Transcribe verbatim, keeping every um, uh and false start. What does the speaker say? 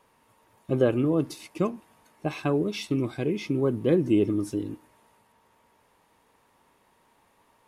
Ad rnuɣ ad d-fkeɣ taḥawact n uḥric n waddal d yilmeẓyen.